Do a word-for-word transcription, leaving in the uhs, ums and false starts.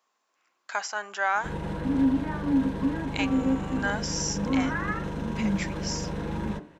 Cassandra, Agnes, and Patrice.